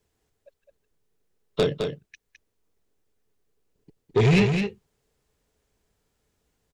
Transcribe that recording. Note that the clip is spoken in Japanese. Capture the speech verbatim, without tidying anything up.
はい。はい。えー